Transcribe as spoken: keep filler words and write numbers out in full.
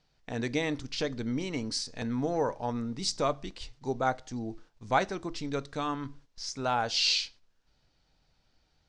And again, to check the meanings and more on this topic, go back to vital coaching dot com slash